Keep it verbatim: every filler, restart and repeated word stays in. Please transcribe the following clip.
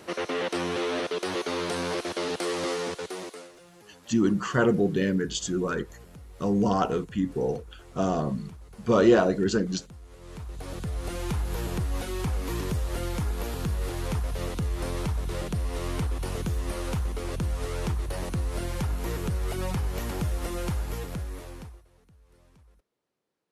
do incredible damage to like a lot of people. Um, but yeah, like we were saying, just